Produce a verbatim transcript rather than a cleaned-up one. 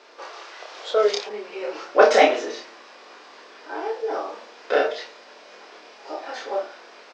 Sorry, thank you. What time is it? I don't know. About? Quarter past one.